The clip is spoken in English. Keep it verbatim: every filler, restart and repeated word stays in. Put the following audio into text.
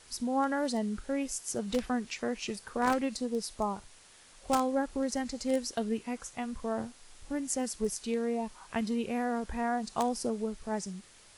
mourners and priests of different churches crowded to the spot, while representatives of the ex-emperor, Princess Wisteria, and the heir apparent also were present.